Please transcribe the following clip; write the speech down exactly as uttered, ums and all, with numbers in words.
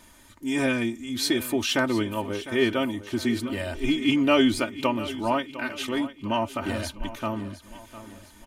Yeah, you see a foreshadowing of it here, don't you? Because he's yeah. he, he knows that Donna's right, actually. Martha has yeah. become